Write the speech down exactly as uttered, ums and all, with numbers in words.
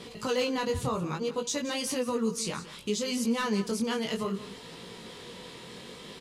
kolejna reforma. Niepotrzebna jest rewolucja. Jeżeli zmiany, to zmiany ewolucyjne.